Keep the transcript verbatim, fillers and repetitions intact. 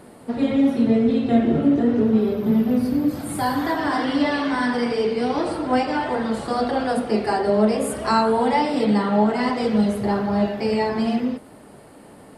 Aquel y bendito el fruto de tu vientre, Jesús. Santa María, Madre de Dios, ruega por nosotros los pecadores, ahora y en la hora de nuestra muerte. Amén.